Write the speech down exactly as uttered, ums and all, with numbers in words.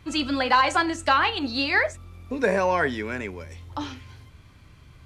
even laid eyes on this guy in years? Who the hell are you, anyway? Oh,